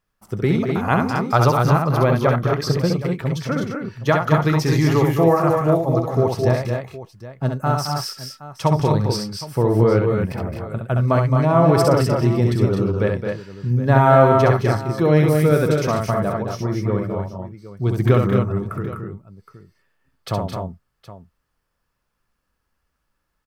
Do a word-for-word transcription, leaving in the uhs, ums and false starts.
the beam, and, as often happens when Jack predicts something, it comes true. Jack completes his usual four and a half walk on the quarter deck and asks Tom Pullings for a word in camera. And, and Mike, now we're starting to dig into it a little bit. Now Jack is going further to try and find out what's really going on with the gun room crew. Tom, Tom, Tom.